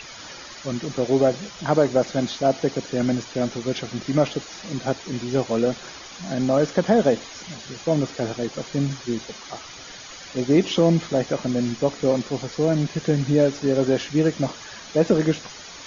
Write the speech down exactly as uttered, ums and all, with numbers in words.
Und unter Robert Habeck war Sven Staatssekretär im Ministerium für Wirtschaft und Klimaschutz und hat in dieser Rolle ein neues Kartellrecht, die Reform des Kartellrechts auf den Weg gebracht. Ihr seht schon, vielleicht auch in den Doktor- und Professorentiteln hier, es wäre sehr schwierig, noch bessere Gespräche